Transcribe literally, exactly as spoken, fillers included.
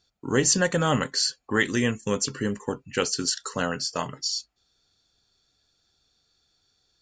Race and economics greatly influenced Supreme Court Justice Clarence Thomas.